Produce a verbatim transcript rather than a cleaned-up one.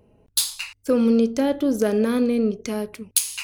Thumuni tatu za nane ni tatu.